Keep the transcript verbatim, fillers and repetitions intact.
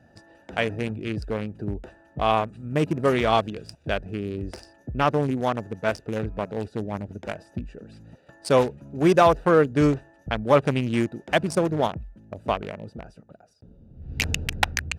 I think is going to uh, make it very obvious that he's not only one of the best players, but also one of the best teachers. So without further ado, I'm welcoming you to episode one of Fabiano's Masterclass.